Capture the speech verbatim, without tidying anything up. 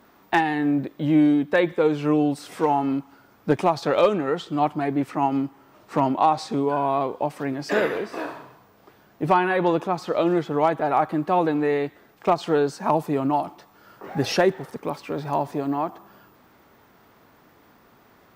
and you take those rules from the cluster owners, not maybe from, from us who are offering a service. If I enable the cluster owners to write that, I can tell them the cluster is healthy or not, the shape of the cluster is healthy or not.